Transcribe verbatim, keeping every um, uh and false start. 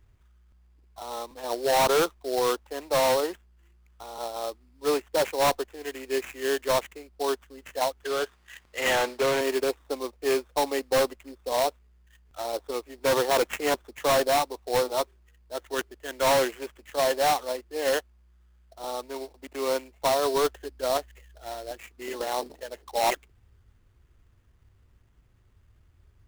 um, and water for ten dollars. Uh, really special opportunity this year. Josh Kingports reached out to us and donated us some of his homemade barbecue sauce. Uh, so if you've never had a chance to try that before, that's that's worth the ten dollars just to try that right there. Um, then we'll be doing fireworks at dusk. Uh, that should be around ten o'clock.